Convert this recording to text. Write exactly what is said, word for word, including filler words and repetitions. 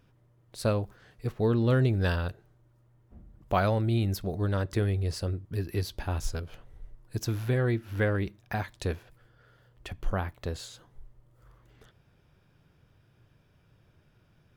So if we're learning that, by all means, what we're not doing is some is, is passive. It's very, very active to practice.